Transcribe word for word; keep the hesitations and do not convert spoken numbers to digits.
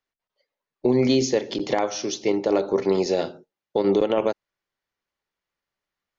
Un llis arquitrau sustenta la cornisa, on dóna el vessant.